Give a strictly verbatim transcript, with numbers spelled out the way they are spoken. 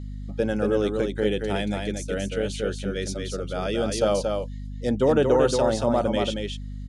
in a really quick period of time that gets their interest or conveys some sort of value. And so in door-to-door selling home automation,